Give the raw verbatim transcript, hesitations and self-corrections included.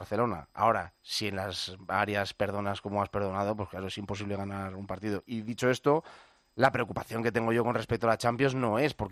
Barcelona. Ahora, si en las áreas perdonas como has perdonado, pues claro, es imposible ganar un partido. Y dicho esto, la preocupación que tengo yo con respecto a la Champions no es porque